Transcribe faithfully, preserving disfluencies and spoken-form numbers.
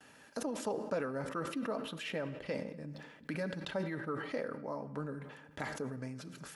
Ethel felt better after a few drops of champagne and began to tidy her hair while Bernard packed the remains of the